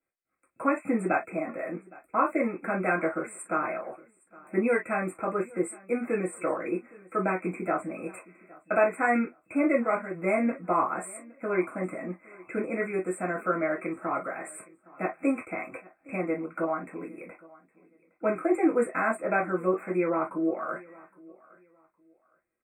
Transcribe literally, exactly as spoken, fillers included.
questions about Tandon often come down to her style. The New York Times published this infamous story from back in two thousand eight about a time Tandon brought her then boss, Hillary Clinton, to an interview at the Center for American Progress, that think tank Tandon would go on to lead. When Clinton was asked about her vote for the Iraq War,